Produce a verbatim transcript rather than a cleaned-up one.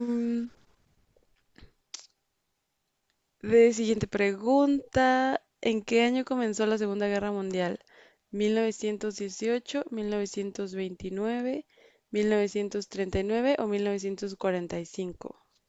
Mm, De siguiente pregunta. ¿En qué año comenzó la Segunda Guerra Mundial? ¿mil novecientos dieciocho, mil novecientos veintinueve, mil novecientos treinta y nueve o mil novecientos cuarenta y cinco?